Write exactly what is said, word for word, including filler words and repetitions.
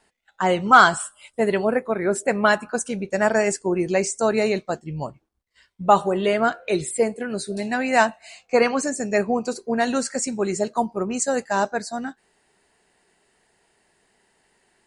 Además, tendremos recorridos temáticos que invitan a redescubrir la historia y el patrimonio. Bajo el lema El Centro nos une en Navidad, queremos encender juntos una luz que simboliza el compromiso de cada persona